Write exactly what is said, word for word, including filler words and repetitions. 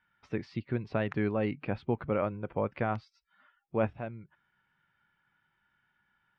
sequence I do like. I spoke about it on the podcast with him.